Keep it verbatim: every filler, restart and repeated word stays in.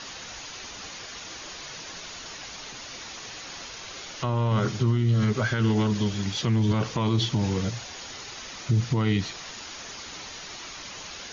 اه دوي هيبقى حلو برضه، سنه صغير خالص و- وكويس.